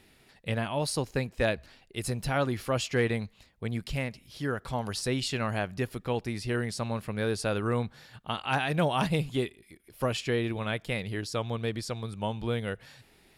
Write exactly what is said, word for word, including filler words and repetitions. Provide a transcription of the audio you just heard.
And I also think that it's entirely frustrating when you can't hear a conversation or have difficulties hearing someone from the other side of the room. I, I know I get frustrated when I can't hear someone. Maybe someone's mumbling or